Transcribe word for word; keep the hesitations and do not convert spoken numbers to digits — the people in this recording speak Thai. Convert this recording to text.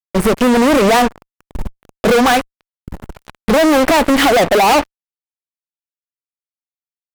เสียพี่มันรู้หรือยังรู้ไหมเรื่องนี้กลายเป็นข่าวใหญ่ไปแล้ว